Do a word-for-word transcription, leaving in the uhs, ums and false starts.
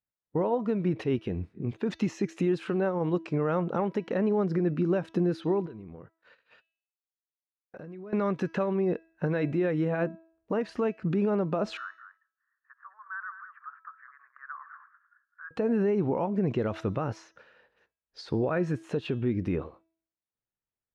We're all going to be taken. In fifty, sixty years from now, I'm looking around. I don't think anyone's going to be left in this world anymore. And he went on to tell me an idea he had. Life's like being on a bus. It's all a matter of which bus stop you're going to get off. At the end of the day, we're all going to get off the bus. So why is it such a big deal?